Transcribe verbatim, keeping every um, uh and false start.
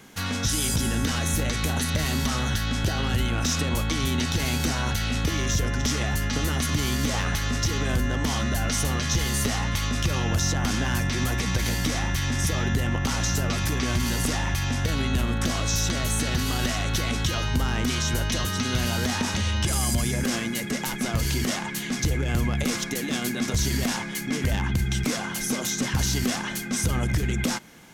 刺激のない生活円満、たまにはしてもいいね喧嘩。いい食事こなす人間、自分のもんだろその人生。今日はしゃあなく負けたかけ、それでも明日は来るんだぜ。海の向こう視線まで、結局毎日は時の流れ。今日も夜に寝て朝起きる、自分は生きてるんだと知る。見る聞くそして走る、その繰り返し。